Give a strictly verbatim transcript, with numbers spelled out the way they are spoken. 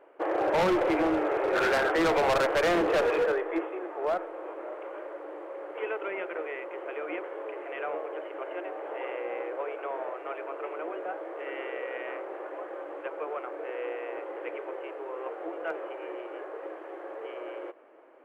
Hoy sin un delantero como referencia, se hizo difícil jugar. Y el otro día creo que, que salió bien, que generamos muchas situaciones. Eh, hoy no, no le encontramos la vuelta. Eh, después, bueno, eh, el equipo sí tuvo dos puntas y